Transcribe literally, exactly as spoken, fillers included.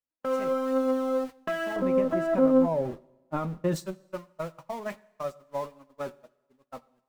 Before we get this kind of roll, um, there's some, some, a whole exercise of rolling on the website. If you look up in the